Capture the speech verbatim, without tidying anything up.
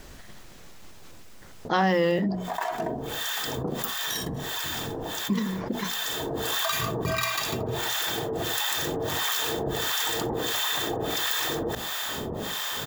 Ah, é.